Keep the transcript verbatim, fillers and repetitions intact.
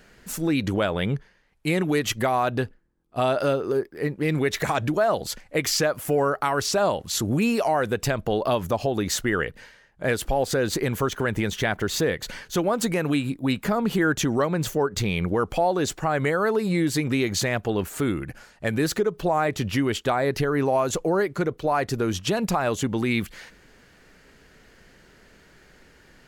earthly dwelling in which God uh, uh, in, in which God dwells, except for ourselves. We are the temple of the Holy Spirit, as Paul says in First Corinthians chapter six. So once again, we we come here to Romans fourteen, where Paul is primarily using the example of food. And this could apply to Jewish dietary laws, or it could apply to those Gentiles who believed